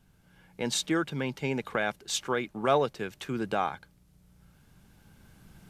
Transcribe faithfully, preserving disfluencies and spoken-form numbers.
and steer to maintain the craft straight relative to the dock.